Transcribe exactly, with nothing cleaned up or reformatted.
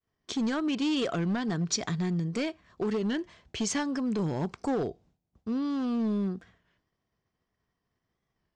기념일이 얼마 남지 않았는데 올해는 비상금도 없고 음